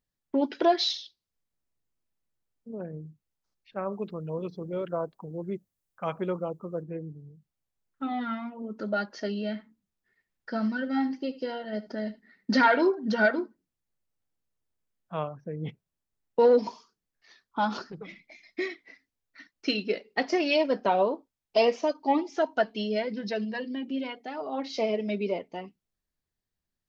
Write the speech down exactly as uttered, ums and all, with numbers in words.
Toothbrush. नहीं, शाम को थोड़ा, वो तो सुबह और रात को, वो भी काफी लोग रात को करते भी नहीं है। हाँ वो तो बात सही है। कमर बांध के क्या रहता है? झाड़ू झाड़ू। हाँ सही है। ओ हाँ। ठीक है, अच्छा ये बताओ, ऐसा कौन सा पति है जो जंगल में भी रहता है और शहर में भी रहता है?